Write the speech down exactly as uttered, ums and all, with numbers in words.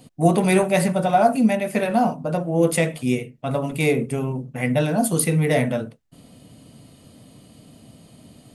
वो तो मेरे को कैसे पता लगा कि मैंने फिर है ना, मतलब वो चेक किए, मतलब उनके जो हैंडल है ना, सोशल मीडिया हैंडल,